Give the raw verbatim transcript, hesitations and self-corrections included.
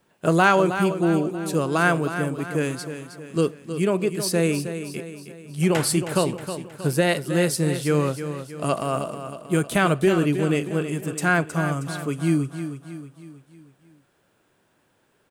allowing people to align with them, because look, you don't get to say you don't see color, because that lessens your uh, uh, your accountability when it when if the time comes for you